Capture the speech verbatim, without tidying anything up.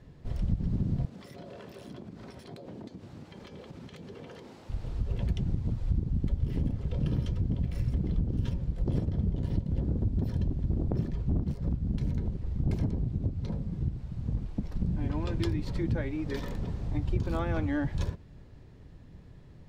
I don't want to do these too tight either, and keep an eye on your